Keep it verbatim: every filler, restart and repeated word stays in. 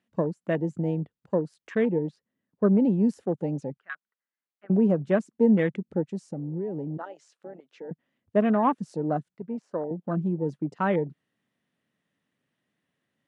post that is named Post Traders, where many useful things are kept, and we have just been there to purchase some really nice furniture that an officer left to be sold when he was retired.